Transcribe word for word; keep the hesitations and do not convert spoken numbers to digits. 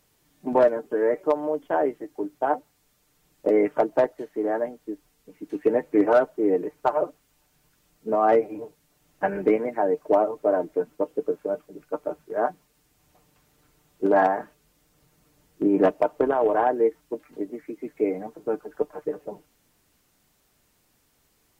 Bueno, se ve con mucha dificultad, eh, falta accesibilidad a las instituciones privadas y del Estado, no hay andenes adecuados para el transporte de personas con discapacidad, la y la parte laboral es, es difícil que una persona con discapacidad